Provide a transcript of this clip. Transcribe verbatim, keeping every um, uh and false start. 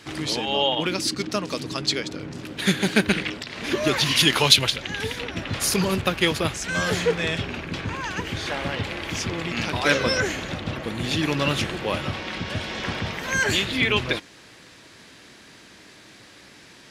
びっくりした。俺が救ったのかと勘違いしたよ。いや、自力でかわしました。すまん、竹雄さん。すまんね。しゃあないね。そうに竹雄。あ、やっぱ、やっぱ虹色ななじゅうごパーセントやな。虹色って